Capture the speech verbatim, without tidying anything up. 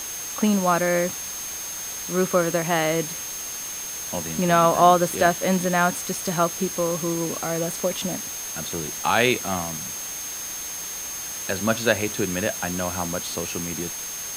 clean water, roof over their head, all the you know, all the stuff, yeah. ins and outs, just to help people who are less fortunate. Absolutely. I, um, as much as I hate to admit it, I know how much social media